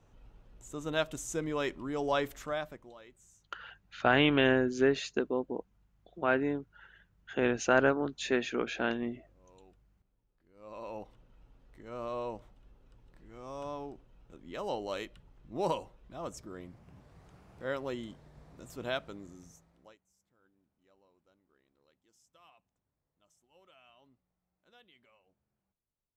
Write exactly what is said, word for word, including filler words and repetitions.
This doesn't have to simulate real life traffic lights. فهیمه زشته بابا. اومدیم خیر سرمون چش روشنی. Go. Go. Go. A yellow light. Whoa. Now it's green. Apparently that's what happens is lights turn yellow then green. They're like, you stopped. Now slow down. And then you go.